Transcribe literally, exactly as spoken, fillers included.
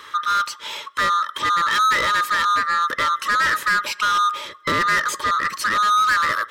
wenn keine Ende eine Veränderung, ein kleiner F M-Stamm, eine ist kein Weg zu einer Niederlehre.